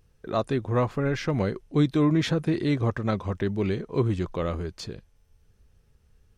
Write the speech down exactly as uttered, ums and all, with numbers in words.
রাতে ঘোরাফেরার সময় ওই তরুণীর সাথে এই ঘটনা ঘটে বলে অভিযোগ করা হয়েছে।